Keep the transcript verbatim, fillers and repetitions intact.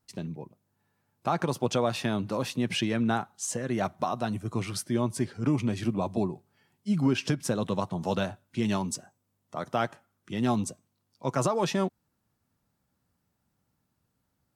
ten ból. Tak rozpoczęła się dość nieprzyjemna seria badań wykorzystujących różne źródła bólu. Igły, szczypce, lodowatą wodę, pieniądze. Tak, tak, pieniądze. Okazało się,